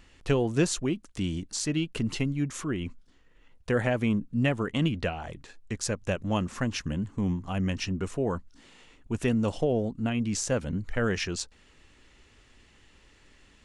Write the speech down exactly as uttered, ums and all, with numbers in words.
Till this week, the city continued free, there having never any died, except that one Frenchman whom I mentioned before, within the whole ninety-seven parishes.